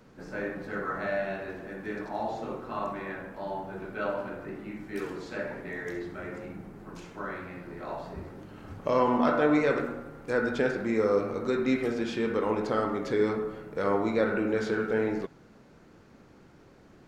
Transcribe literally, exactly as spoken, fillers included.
Satan's ever had, and, and then also comment on the development that you feel the secondary is making from spring into the offseason. Um, I think we have have the chance to be a, a good defense this year, but only time can tell. Uh, we got to do necessary things.